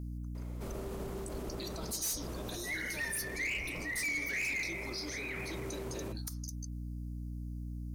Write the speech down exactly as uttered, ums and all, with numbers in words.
Il participe à l'haltérophilie et continue avec l'équipe aux Jeux olympiques d'Athènes.